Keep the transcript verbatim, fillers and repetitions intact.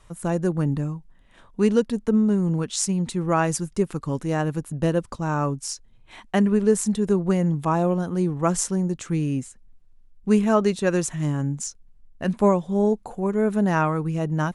Outside the window, we looked at the moon, which seemed to rise with difficulty out of its bed of clouds, and we listened to the wind violently rustling the trees. We held each other's hands, and for a whole quarter of an hour we had not